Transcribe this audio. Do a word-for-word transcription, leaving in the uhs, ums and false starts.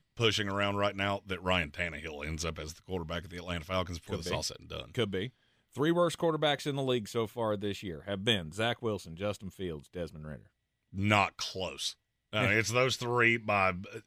pushing around right now that Ryan Tannehill ends up as the quarterback of the Atlanta Falcons before this is all said and done. Could be. Three worst quarterbacks in the league so far this year have been Zach Wilson, Justin Fields, Desmond Ridder. Not close. I mean, it's those three by